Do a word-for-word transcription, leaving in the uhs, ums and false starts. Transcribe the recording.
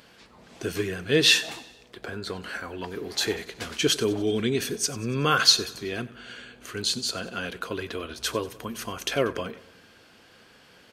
the V M is. Depends on how long it will take. Now, just a warning, if it's a massive V M, for instance, I, I had a colleague who had a twelve point five terabyte